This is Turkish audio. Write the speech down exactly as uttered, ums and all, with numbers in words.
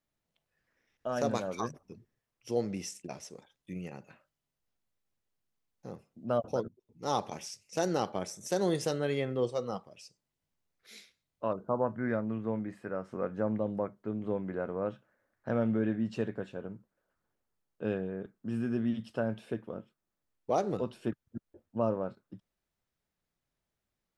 Aynen Sabah abi. kalktın. Zombi istilası var dünyada. Tamam. Ne Konu, yaparım? ne yaparsın? Sen ne yaparsın? Sen o insanların yerinde olsan ne yaparsın? Abi sabah bir uyandım, zombi istilası var. Camdan baktığım zombiler var. Hemen böyle bir içeri kaçarım. Ee, bizde de bir iki tane tüfek var. Var O mı? tüfek var var.